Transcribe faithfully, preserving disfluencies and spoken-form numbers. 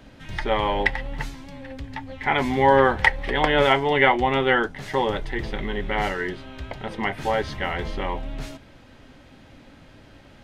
So kind of more, the only other, I've only got one other controller that takes that many batteries. That's my FlySky. So